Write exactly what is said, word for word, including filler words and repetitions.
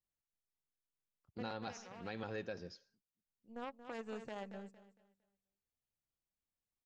Pero Nada más, no hay más detalles. no, pues, o sea, no.